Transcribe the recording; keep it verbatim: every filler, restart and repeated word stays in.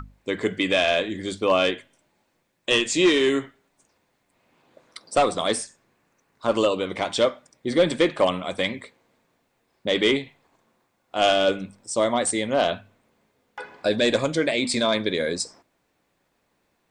that could be there. You could just be like, it's you. So that was nice. Had a little bit of a catch-up. He's going to VidCon, I think. Maybe. Um, so I might see him there. I've made one hundred eighty-nine videos.